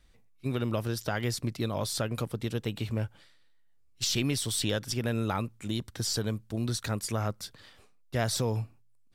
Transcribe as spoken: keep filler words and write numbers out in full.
irgendwann im Laufe des Tages mit ihren Aussagen konfrontiert werde, denke ich mir, ich schäme mich so sehr, dass ich in einem Land lebe, das seinen Bundeskanzler hat, der so